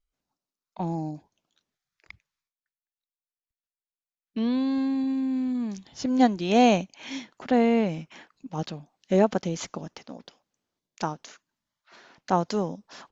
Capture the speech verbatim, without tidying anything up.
어. 음, 십 년 뒤에? 그래, 맞아. 애아빠 돼 있을 것 같아, 너도. 나도. 나도